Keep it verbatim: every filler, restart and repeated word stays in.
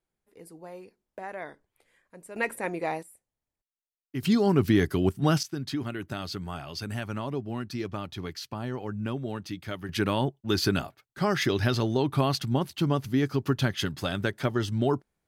is way better. Until next time, you guys. If you own a vehicle with less than two hundred thousand miles and have an auto warranty about to expire or no warranty coverage at all, listen up. CarShield has a low-cost month-to-month vehicle protection plan that covers more